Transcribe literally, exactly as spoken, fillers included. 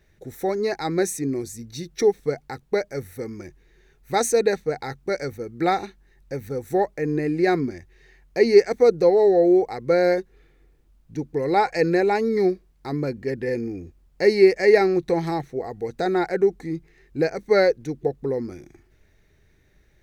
Kufuor nye ame si nɔ zi dzi tso ƒe akpe eve me va se ɖe ƒe akpe eve blaeve-vɔ-enelia me eye eƒe dɔwɔwɔwo abe dukplɔla ene la nyo ame geɖe nu eye eya ŋutɔ hã ƒo abɔta na eɖokui le eƒe dukpɔkplɔ me.